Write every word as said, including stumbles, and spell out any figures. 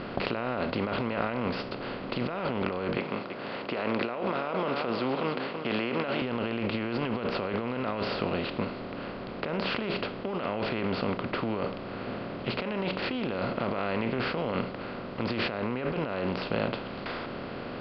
Klar, die machen mir Angst. Die wahren Gläubigen, die einen Glauben haben und versuchen, ihr Leben nach ihren religiösen Überzeugungen auszurichten. Ganz schlicht, ohne Aufhebens und Getue. Ich kenne nicht viele, aber einige schon. Und sie scheinen mir beneidenswert.